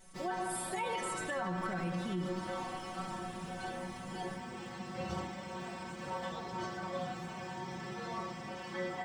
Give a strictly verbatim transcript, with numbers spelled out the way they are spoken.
What sayest thou? Cried he.